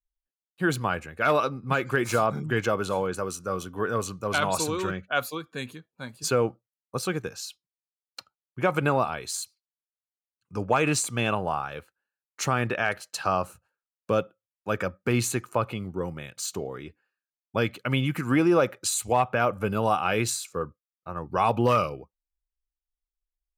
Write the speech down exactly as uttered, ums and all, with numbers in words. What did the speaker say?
Here's my drink. I my great job, great job as always. That was that was a great that was that was an Absolutely. awesome drink. Absolutely, thank you, thank you. So let's look at this. We got Vanilla Ice, the whitest man alive, trying to act tough, but like a basic fucking romance story. Like, I mean, you could really like swap out Vanilla Ice for I don't know Rob Lowe.